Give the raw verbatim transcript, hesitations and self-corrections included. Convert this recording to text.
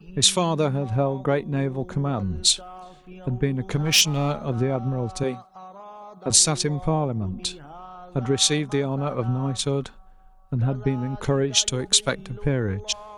His father had held great naval commands, had been a commissioner of the Admiralty, had sat in Parliament, had received the honour of knighthood, and had been encouraged to expect a peerage.